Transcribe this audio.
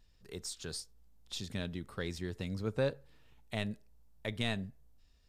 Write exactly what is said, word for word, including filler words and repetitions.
It's just, she's going to do crazier things with it. And again,